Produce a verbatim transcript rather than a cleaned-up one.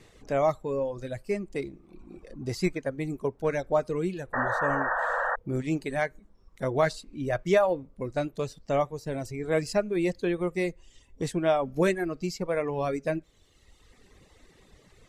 trabajo de la gente. Decir que también incorpora cuatro islas como son Meulín, Quenac, Caguache y Apiao, por lo tanto esos trabajos se van a seguir realizando y esto yo creo que es una buena noticia para los habitantes.